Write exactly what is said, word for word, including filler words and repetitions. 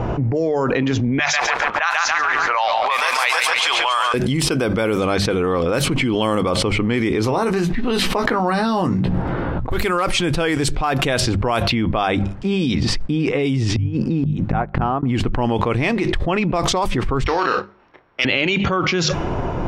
board and just mess with them. Not serious at all. Well, that's, that's what you learn. You said that better than I said it earlier. That's what you learn about social media is a lot of it is people just fucking around. Quick interruption to tell you this podcast is brought to you by Ease, E A Z E dot com. Use the promo code HAM. Get twenty bucks off your first order. And any purchase